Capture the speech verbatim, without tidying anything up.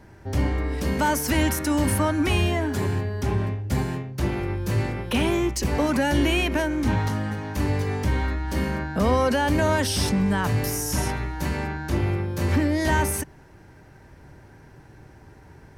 Was willst du von mir? Geld oder Leben? Oder nur Schnaps? Lass